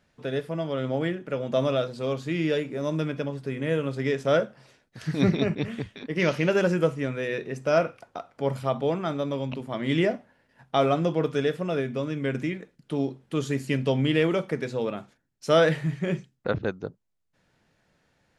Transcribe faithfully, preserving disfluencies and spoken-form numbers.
teléfono, por el móvil, preguntándole al asesor, sí, hay, ¿dónde metemos este dinero? No sé qué, ¿sabes? Es que imagínate la situación de estar a- por Japón andando con tu familia, hablando por teléfono de dónde invertir tu- tus seiscientos mil euros que te sobran, ¿sabes? Perfecto.